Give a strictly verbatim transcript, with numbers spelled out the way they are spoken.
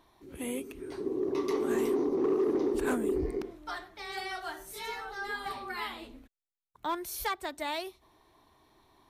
Big rain coming. But there was still no rain. On Saturday,